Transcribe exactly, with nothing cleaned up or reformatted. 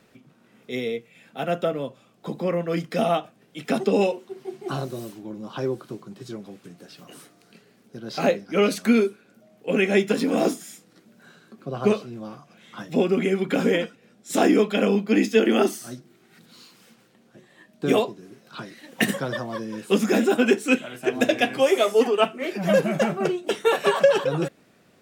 えー、あなたの心のイカイカとあなたの心の敗北トークンテチロンがお送りいたします。よろしくお願いします。はい、よろしくお願いいたします。この配信は、はい、ボードゲームカフェ採用からお送りしております。はい。はい、というわけで、はい、お疲れ様です。お疲れ様です。なんか声が戻らない。めっちゃ久しぶり。